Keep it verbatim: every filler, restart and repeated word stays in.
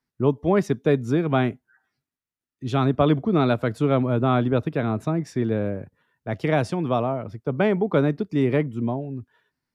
L'autre point, c'est peut-être dire, ben, j'en ai parlé beaucoup dans la facture, dans la Liberté quarante-cinq, c'est le, la création de valeur. C'est que tu as bien beau connaître toutes les règles du monde.